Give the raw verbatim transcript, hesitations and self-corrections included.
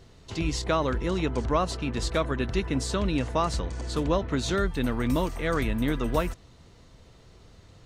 D scholar Ilya Bobrovsky discovered a Dickinsonia fossil, so well preserved in a remote area near the White